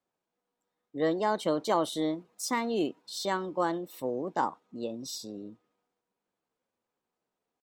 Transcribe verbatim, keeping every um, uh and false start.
仍要求教师参与相关辅导研习。